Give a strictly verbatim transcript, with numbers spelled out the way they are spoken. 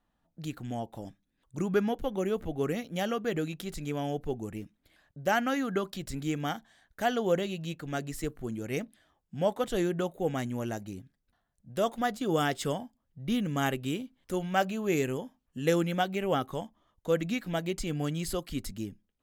gik moko. Grube mopogore opogore nyalo bedo gi kit ngima mopogore. Dhano yudo kit ngima kaluwore gi gik ma gisepuonjore, moko to yudo kuom anyuolagi. Dhok ma ji wacho, din margi, thum ma giwero, lewni ma girwako, kod gik ma gitimo nyiso kitgi.